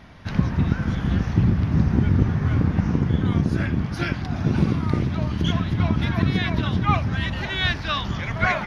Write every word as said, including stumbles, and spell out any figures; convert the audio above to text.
Set, set. Let's go, let's go, let's go. Get to the end zone. Get to the end zone. Get him back.